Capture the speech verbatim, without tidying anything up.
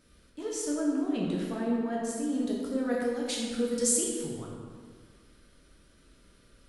It is so annoying to find what seemed a clear recollection prove a deceitful one.